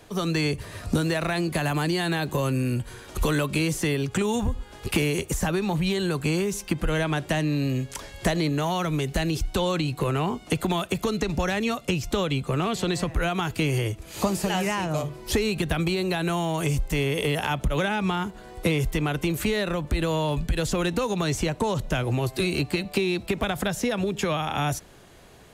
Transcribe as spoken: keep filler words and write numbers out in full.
Donde, donde arranca la mañana con, con lo que es el club, que sabemos bien lo que es, qué programa tan, tan enorme, tan histórico, ¿no? Es como, es contemporáneo e histórico, ¿no? Son esos programas que... Consolidado. Sí, que también ganó este, a programa... Este, Martín Fierro, pero, pero sobre todo, como decía Costa, como, que, que, que parafrasea mucho a... a